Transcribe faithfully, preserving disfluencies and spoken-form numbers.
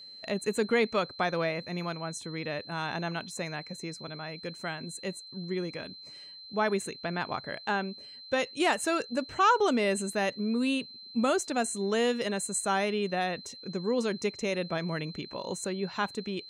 It's it's a great book, by the way, if anyone wants to read it. Uh, and I'm not just saying that because he's one of my good friends. It's really good. Why We Sleep by Matt Walker. Um, but yeah, so the problem is, is that we, most of us live in a society that the rules are dictated by morning people. So you have to be